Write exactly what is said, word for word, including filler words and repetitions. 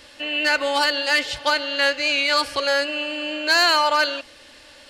إنه الأشقى الذي يصلى النار